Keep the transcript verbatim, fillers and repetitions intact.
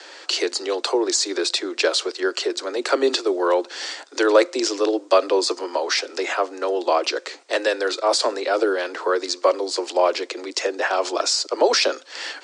kids, and you'll totally see this too, Jess, with your kids. When they come into the world, they're like these little bundles of emotion. They have no logic. And then there's us on the other end who are these bundles of logic, and we tend to have less emotion,